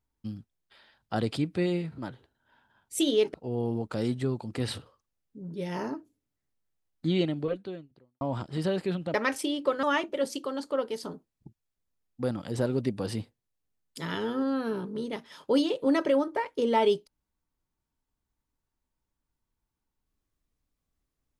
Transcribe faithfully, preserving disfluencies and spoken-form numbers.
Mm. Arequipe, mal. Sí, el- O bocadillo con queso. ya. Y viene envuelto dentro de una hoja. ¿Sí sabes qué es un tamal? Tamal sí no hay, pero sí conozco lo que son. Bueno, es algo tipo así. Ah, mira. Oye, una pregunta, el arequipe.